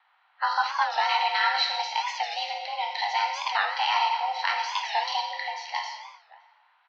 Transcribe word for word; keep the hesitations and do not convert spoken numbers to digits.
Auch aufgrund seiner dynamischen bis exzessiven Bühnenpräsenz erlangte er den Ruf eines exaltierten Künstlers.